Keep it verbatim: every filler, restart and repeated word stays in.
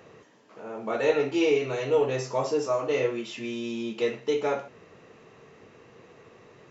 uh, but then again I know there's courses out there which we can take up